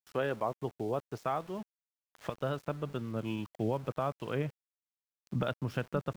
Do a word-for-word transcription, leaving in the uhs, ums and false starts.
شويه يبعت له قوات تساعده، فده سبب ان القوات بتاعته ايه بقت مشتته